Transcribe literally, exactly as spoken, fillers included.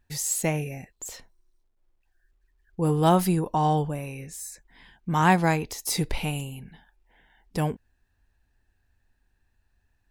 say it. Will love you always, my right to pain. Don't